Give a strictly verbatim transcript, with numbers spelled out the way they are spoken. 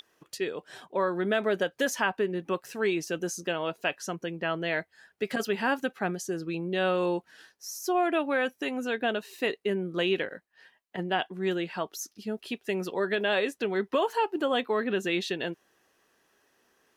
two, or remember that this happened in book three, so this is going to affect something down there. Because we have the premises, we know sort of where things are going to fit in later. And that really helps, you know, keep things organized. And we both happen to like organization. And